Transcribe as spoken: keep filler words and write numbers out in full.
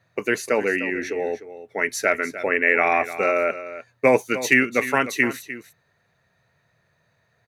but they're still their usual zero point seven, zero point eight off. The both the two, the front two